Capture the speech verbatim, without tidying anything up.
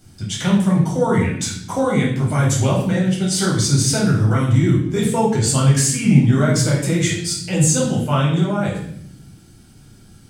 That come from Corient. Corient provides wealth management services centered around you. They focus on exceeding your expectations and simplifying your life.